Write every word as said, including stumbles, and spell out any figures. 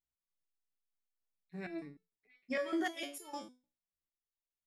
Hmm. Yanında et ol.